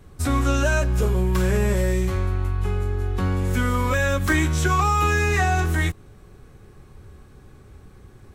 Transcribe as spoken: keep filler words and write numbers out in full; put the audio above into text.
So let the way through every joy.